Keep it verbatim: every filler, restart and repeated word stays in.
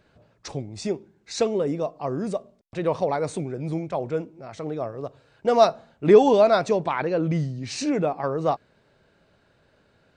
宠幸，生了一个儿子，这就是后来的宋仁宗赵祯啊，生了一个儿子。那么刘娥呢，就把这个李氏的儿子